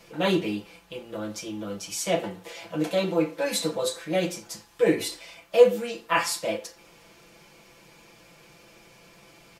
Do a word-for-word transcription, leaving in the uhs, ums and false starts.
maybe in nineteen ninety-seven, and the Game Boy Booster was created to boost every aspect